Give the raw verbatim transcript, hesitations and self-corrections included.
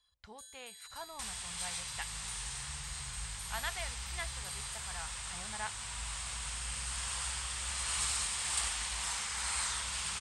到底不可能な存在でした。あなたより好きな人ができたからさよなら。